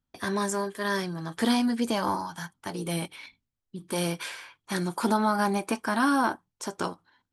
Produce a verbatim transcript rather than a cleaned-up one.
Amazon プライムのプライムビデオだったりで見て、あの、子供が寝てから、ちょっと